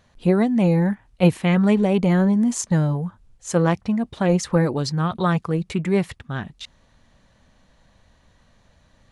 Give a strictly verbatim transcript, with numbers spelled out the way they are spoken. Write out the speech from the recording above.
Here and there, a family lay down in the snow, selecting a place where it was not likely to drift much.